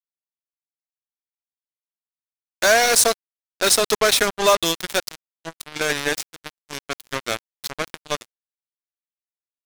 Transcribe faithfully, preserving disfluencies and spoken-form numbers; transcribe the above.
É só, é só tu baixar o emulador, tu já tem um milhão de gente que não vai jogar. Só baixa o emulador.